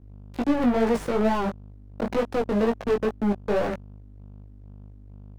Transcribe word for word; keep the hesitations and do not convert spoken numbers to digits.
She didn't notice so well, or picked up a little paper from the floor.